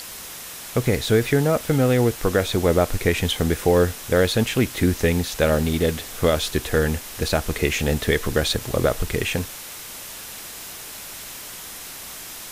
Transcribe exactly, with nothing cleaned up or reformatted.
Okay, so if you're not familiar with progressive web applications from before, there are essentially two things that are needed for us to turn this application into a progressive web application.